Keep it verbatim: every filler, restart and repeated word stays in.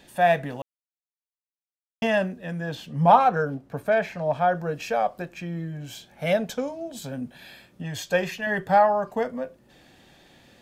fabulous. And in this modern professional hybrid shop that use hand tools and use stationary power equipment,